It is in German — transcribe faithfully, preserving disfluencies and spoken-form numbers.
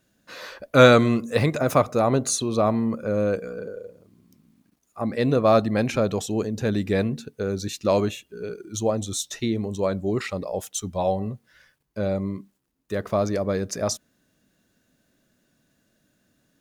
Ähm, hängt einfach damit zusammen, äh, am Ende war die Menschheit doch so intelligent, äh, sich, glaube ich, äh, so ein System und so einen Wohlstand aufzubauen, ähm, der quasi aber jetzt erst